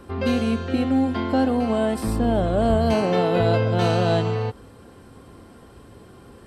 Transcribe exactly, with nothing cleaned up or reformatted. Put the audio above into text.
diri pinuh karumasaan.